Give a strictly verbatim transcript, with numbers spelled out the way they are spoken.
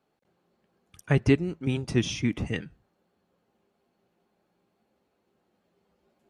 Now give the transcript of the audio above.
I didn't mean to shoot him.